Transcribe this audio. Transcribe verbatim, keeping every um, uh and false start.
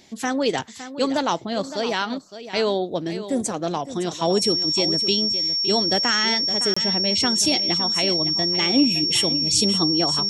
番位的，有我们的老朋友何阳，还有我们更早的老朋友好久不见的冰，有我们的大安，他这个时候还没上线，然后还有我们的南宇是我们的新朋友哈。